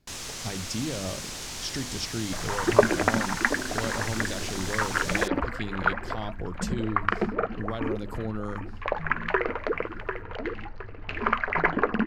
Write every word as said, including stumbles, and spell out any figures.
idea, street to street or home to home, what a home is actually worth, and then picking a comp or two right around the corner.